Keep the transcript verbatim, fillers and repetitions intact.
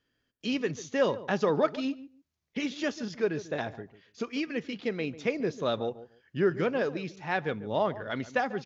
even still, as a rookie, he's just as good as Stafford. So even if he can maintain this level, you're going to at least have him longer. I mean, Stafford's